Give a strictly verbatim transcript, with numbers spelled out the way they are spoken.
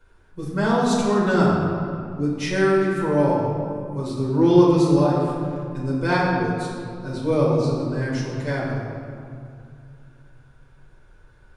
With malice toward none, with charity for all, was the rule of his life in the backwoods as well as in the national capital.